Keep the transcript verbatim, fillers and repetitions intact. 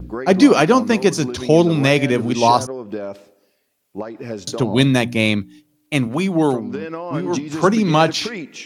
Great I do. I don't think it's a total negative. We lost of death. Light has to win that game, and we were we were pretty much